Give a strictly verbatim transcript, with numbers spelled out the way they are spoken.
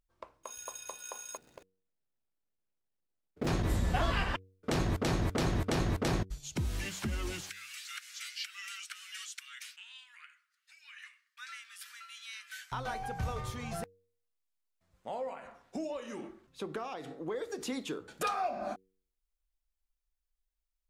I like to blow trees. All right, who are you? So guys, where's the teacher? Down!